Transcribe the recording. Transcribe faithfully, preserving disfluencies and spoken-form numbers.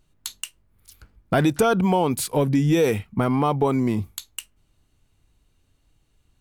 Na the third month of the year my mama born me.